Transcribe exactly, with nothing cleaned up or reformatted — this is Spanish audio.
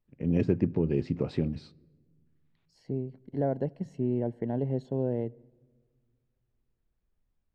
en ese tipo de situaciones. Sí, y la verdad es que sí, al final es eso de